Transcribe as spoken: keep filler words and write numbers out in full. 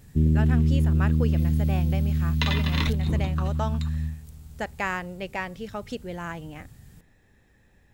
แล้วทางพี่สามารถคุยกับนักแสดงได้ไหมคะเพราะอย่างนั้นคือนักแสดงเขาก็ต้องจัดการในการที่เขาผิดเวลาอย่างเงี้ย